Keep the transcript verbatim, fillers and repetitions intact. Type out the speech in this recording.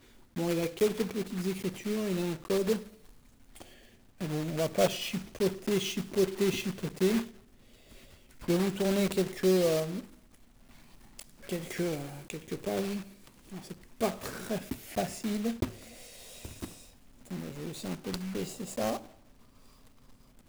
Bon, il a quelques petites écritures, il a un code. Bon, on va pas chipoter, chipoter, chipoter. Je vais vous tourner quelques, euh, quelques, euh, quelques pages. C'est pas très facile. Attendez, je vais aussi un peu baisser ça.